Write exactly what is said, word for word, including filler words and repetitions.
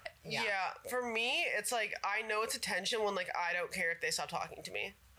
Yeah. yeah. For me, it's like, I know it's attention when, like, I don't care if they stop talking to me.